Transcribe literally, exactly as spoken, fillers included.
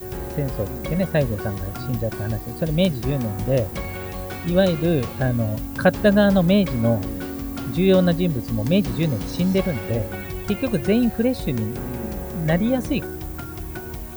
戦争ってね、西郷さんが死んじゃった話、それめいじじゅうねんで、いわゆる、あの、勝った側の明治の重要な人物もめいじじゅうねんで死んでるんで、結局全員フレッシュになりやすい